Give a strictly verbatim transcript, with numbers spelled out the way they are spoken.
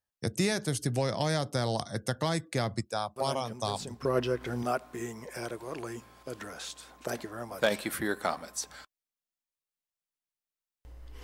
Ja tietysti voi ajatella, että kaikkea pitää parantaa. Project are not being adequately addressed. Thank you very much. Thank you for your comments.